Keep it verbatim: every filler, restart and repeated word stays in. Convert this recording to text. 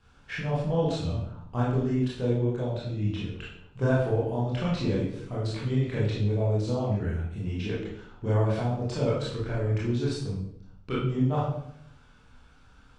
Off Malta, I believed they were gone to Egypt. Therefore, on the twenty-eighth, I was communicating with Alexandria in Egypt, where I found the Turks preparing to resist them, but knew nothing.